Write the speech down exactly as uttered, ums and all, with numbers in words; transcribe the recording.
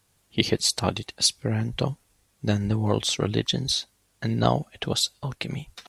He had studied Esperanto, then the world's religions, and now it was alchemy.